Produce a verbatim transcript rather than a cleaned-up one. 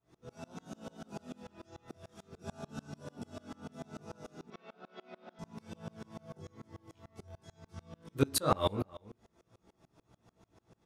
The town